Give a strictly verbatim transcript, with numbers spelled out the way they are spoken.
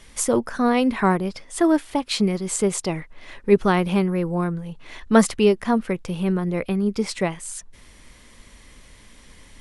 "So kind-hearted, so affectionate a sister," replied Henry warmly. "Must be a comfort to him under any distress."